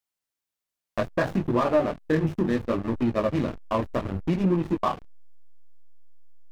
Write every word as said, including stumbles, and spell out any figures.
Està situada a l'extrem sud-est del nucli de la vila, al cementiri municipal.